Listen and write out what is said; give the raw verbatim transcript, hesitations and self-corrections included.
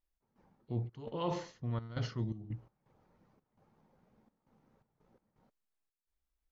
وبتقف وملهاش رجول.